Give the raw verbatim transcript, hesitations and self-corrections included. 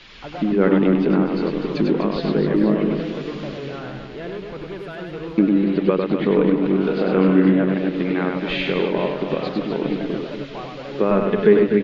He's already announced two awesome Vega models. The bus control includes this. I don't really have anything now to show off the bus control includes. But it basically